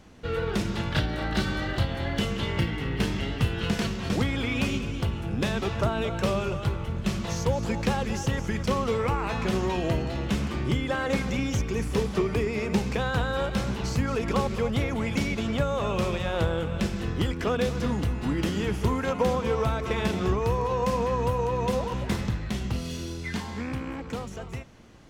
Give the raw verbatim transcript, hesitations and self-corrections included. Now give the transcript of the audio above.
Willie n'aime pas l'école, son truc à lui c'est plutôt le rock and roll. Il a les disques, les photos, les bouquins, sur les grands pionniers Willie n'ignore rien. Il connaît tout, Willie est fou de bon vieux rock and roll.